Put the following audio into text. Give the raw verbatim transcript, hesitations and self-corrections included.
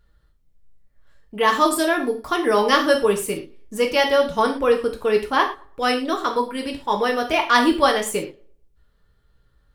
গ্ৰাহকজনৰ মুখখন ৰঙা হৈ পৰিছিল যেতিয়া তেওঁ ধন পৰিশোধ কৰি থোৱা পন্য সামগ্ৰীবিধ সময়মতে আহি পোৱা নাছিল।